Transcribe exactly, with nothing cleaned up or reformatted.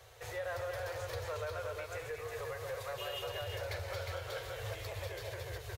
नीचे जरूर कमेंट करना।